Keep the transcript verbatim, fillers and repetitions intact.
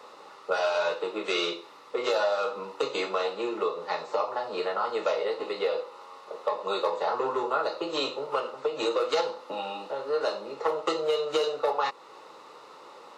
Và thưa quý vị, bây giờ cái chuyện mà dư luận hàng xóm láng giềng đã nói như vậy đó, thì bây giờ người cộng sản luôn luôn nói là cái gì cũng mình cũng phải dựa vào dân, ừ. Tức là những thông tin nhân dân, công an